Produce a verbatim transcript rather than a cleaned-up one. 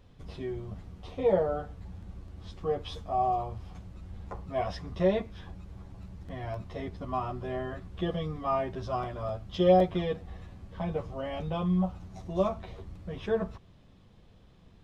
to tear strips of masking tape and tape them on there, giving my design a jagged, kind of random look. Make sure to